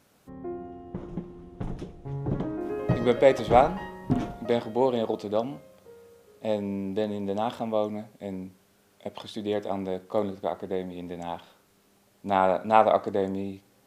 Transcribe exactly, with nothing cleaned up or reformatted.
Ik ben Peter Zwaan, ik ben geboren in Rotterdam en ben in Den Haag gaan wonen en heb gestudeerd aan de Koninklijke Academie in Den Haag. Na, na de academie